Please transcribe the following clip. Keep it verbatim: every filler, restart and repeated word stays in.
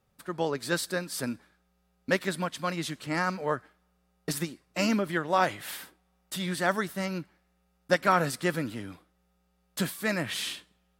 comfortable existence and make as much money as you can? Or is the aim of your life to use everything that God has given you to finish